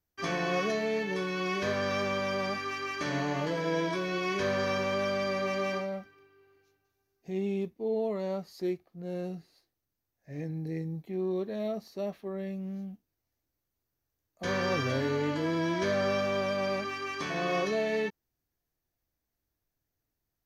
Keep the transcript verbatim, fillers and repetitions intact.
Alleluia, alleluia. He bore our sickness and endured our suffering. Alleluia, alleluia.